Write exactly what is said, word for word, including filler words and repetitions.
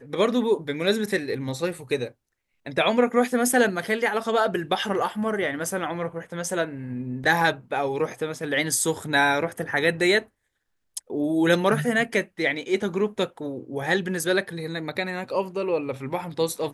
برضه ب- بمناسبة ال- المصايف وكده، انت عمرك رحت مثلا مكان ليه علاقة بقى بالبحر الأحمر؟ يعني مثلا عمرك رحت مثلا دهب، أو رحت مثلا العين السخنة، رحت الحاجات ديت؟ ولما رحت هناك كانت يعني ايه تجربتك؟ و- وهل بالنسبة لك المكان هناك أفضل ولا في البحر المتوسط